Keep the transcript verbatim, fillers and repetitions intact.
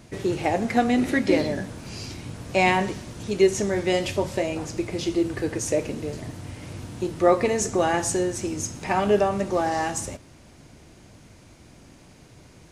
He hadn't come in for dinner, and he did some revengeful things because you didn't cook a second dinner. He'd broken his glasses, he's pounded on the glass.